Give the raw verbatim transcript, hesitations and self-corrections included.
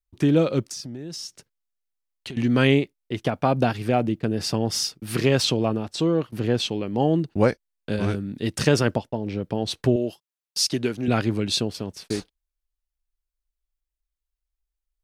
côté-là optimiste que l'humain est capable d'arriver à des connaissances vraies sur la nature, vraies sur le monde, ouais, euh, ouais. est très importante, je pense, pour ce qui est devenu la révolution scientifique.